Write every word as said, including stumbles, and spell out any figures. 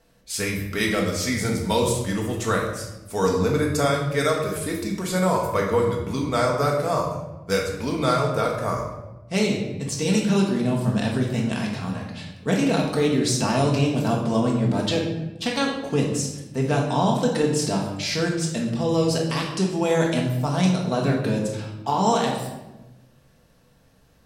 Save big on the season's most beautiful trends. For a limited time, get up to fifty percent off by going to Blue Nile dot com. That's Blue Nile dot com. Hey, it's Danny Pellegrino from Everything Iconic. Ready to upgrade your style game without blowing your budget? Check out Quince. They've got all the good stuff, shirts and polos, activewear, and fine leather goods, all at